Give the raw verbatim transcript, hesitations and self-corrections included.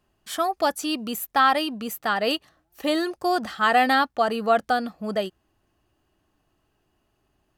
वर्षौँपछि बिस्तारै बिस्तारै फिल्मको धारणा परिवर्तन हुँदै